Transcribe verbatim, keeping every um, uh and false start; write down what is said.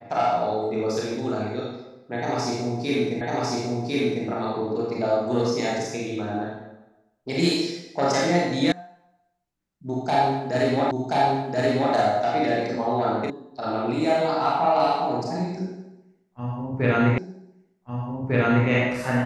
Atau di bawah seribu lah gitu, mereka masih mungkin mereka masih mungkin bikin permakultur tinggal growth-nya aja kayak gimana. Jadi konsepnya dia bukan dari mo bukan dari modal, tapi dari kemauan, tanaman liar lah, apalah, apa macam itu. Oh, berarti oh, berarti kayak kesannya